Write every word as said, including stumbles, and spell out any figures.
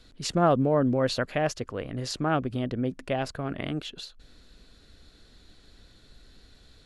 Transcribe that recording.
He smiled more and more sarcastically, and his smile began to make the Gascon anxious.